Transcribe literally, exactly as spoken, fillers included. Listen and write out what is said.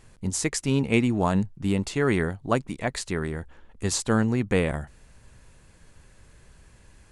In sixteen eighty-one, the interior, like the exterior, is sternly bare.